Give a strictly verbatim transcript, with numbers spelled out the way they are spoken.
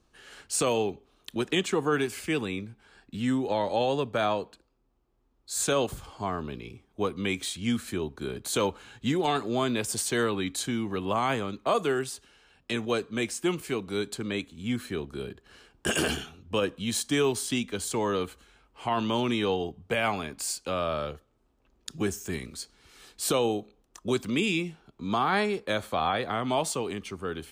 So with introverted feeling, you are all about self-harmony, what makes you feel good. So you aren't one necessarily to rely on others and what makes them feel good to make you feel good. But you still seek a sort of harmonial balance uh, with things. So with me, my F I, I'm also introverted